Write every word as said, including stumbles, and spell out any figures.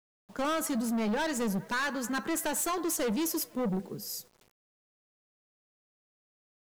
alcance dos melhores resultados na prestação dos serviços públicos.